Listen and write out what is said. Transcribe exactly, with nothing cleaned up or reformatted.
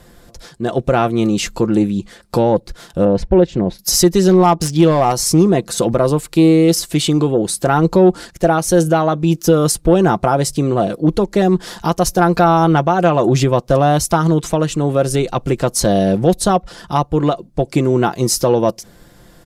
neoprávněný škodlivý kód. Společnost Citizen Lab sdílela snímek z obrazovky s phishingovou stránkou, která se zdála být spojená právě s tímhle útokem a ta stránka nabádala uživatele stáhnout falešnou verzi aplikace WhatsApp a podle pokynů nainstalovat